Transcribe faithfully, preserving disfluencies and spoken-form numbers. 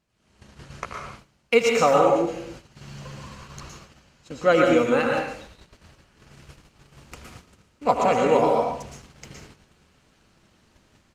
It's cold. Some gravy on that. I'll tell you what.